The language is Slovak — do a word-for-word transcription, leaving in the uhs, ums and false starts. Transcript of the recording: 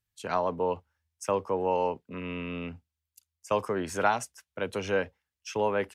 alebo celkovo, mm, celkový vzrast, pretože človek